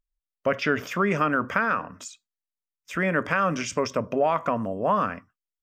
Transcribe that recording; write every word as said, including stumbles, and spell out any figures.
but you're three hundred pounds. three hundred pounds are supposed to block on the line.